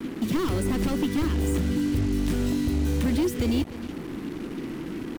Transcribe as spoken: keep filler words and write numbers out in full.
Cows have healthy calves. Reduce the need